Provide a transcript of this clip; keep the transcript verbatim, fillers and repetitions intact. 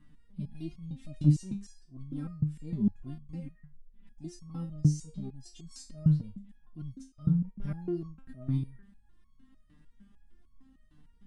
In eighteen fifty-six, when young Philip went there, this marvelous city was just starting on its unparalleled career.